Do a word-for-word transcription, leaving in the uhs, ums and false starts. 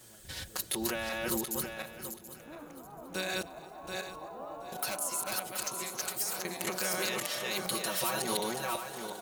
które edukacji w swoim programie dodawano